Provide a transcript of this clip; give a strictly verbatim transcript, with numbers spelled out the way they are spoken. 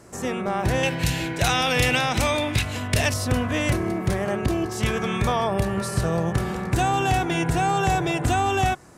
In my head, darling, I hope that you'll be when I need you the most. So don't let me, don't let me, don't let me